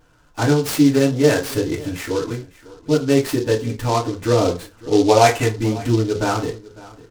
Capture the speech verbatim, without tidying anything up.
I don't see them yet, said Icky shortly. What makes it that you talk of drugs, or what I can be doing about it?